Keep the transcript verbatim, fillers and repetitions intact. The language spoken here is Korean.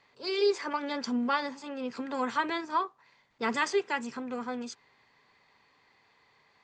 일, 이, 삼 학년 전반의 선생님이 감독을 하면서 야자수까지 감독을 하는 게